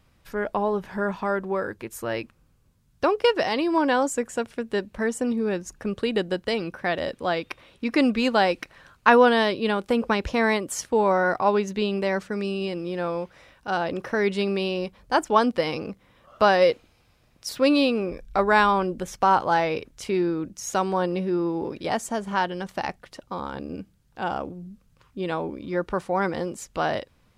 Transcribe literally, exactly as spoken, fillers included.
for all of her hard work. It's like, don't give anyone else except for the person who has completed the thing credit. Like, you can be like, I want to, you know, thank my parents for always being there for me and, you know, uh, encouraging me. That's one thing. But swinging around the spotlight to someone who, yes, has had an effect on, uh, you know, your performance, but